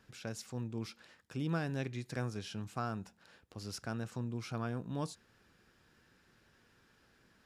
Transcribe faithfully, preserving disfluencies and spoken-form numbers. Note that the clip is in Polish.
przez fundusz Klima Energy Transition Fund. Pozyskane fundusze mają umocnić